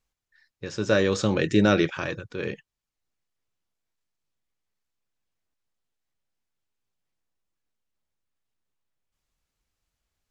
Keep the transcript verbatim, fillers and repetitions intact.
也是在优胜美地那里拍的。对，